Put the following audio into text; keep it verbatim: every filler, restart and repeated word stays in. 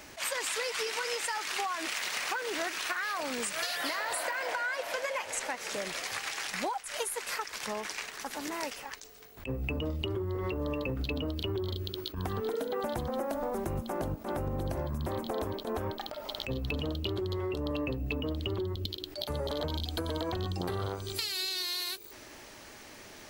So Sleepy, you've won yourself one hundred pounds. Now stand by for the next question. What is the capital of America?